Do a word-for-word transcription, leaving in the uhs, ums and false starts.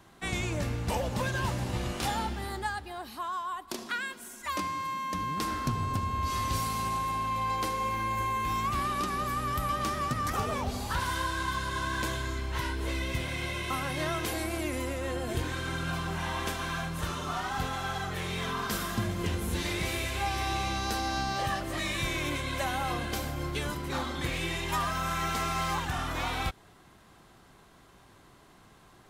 Open up, open up your heart and say, come on. I am here. I am here. You don't have to worry. I can see that we know you can be all.